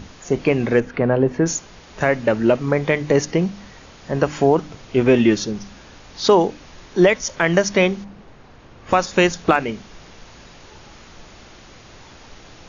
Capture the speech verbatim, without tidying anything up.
second risk analysis, third development and testing, and the fourth evaluations. So let's understand first phase, planning.